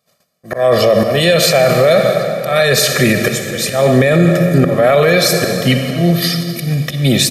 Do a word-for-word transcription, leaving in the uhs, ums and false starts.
Rosa Maria Serra ha escrit especialment novel·les de tipus intimista.